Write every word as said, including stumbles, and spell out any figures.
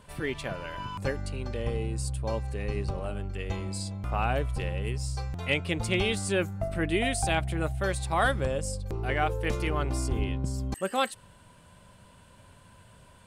for each other. thirteen days, twelve days, eleven days, five days, and continues to produce after the first harvest. I got fifty-one seeds. Look how much